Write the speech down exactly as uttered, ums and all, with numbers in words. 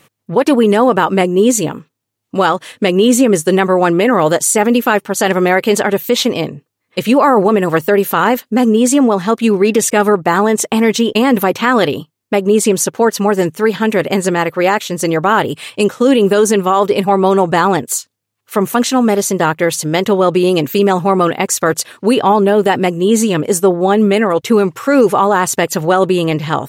What do we know about magnesium? Well, magnesium is the number one mineral that seventy-five percent of Americans are deficient in. If you are a woman over thirty-five, magnesium will help you rediscover balance, energy, and vitality. Magnesium supports more than three hundred enzymatic reactions in your body, including those involved in hormonal balance. From functional medicine doctors to mental well-being and female hormone experts, we all know that magnesium is the one mineral to improve all aspects of well-being and health.